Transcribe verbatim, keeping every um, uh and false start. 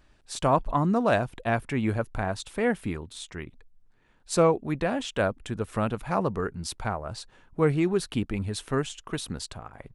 Stop on the left after you have passed Fairfield Street. So we dashed up to the front of Halliburton's palace, where he was keeping his first Christmastide.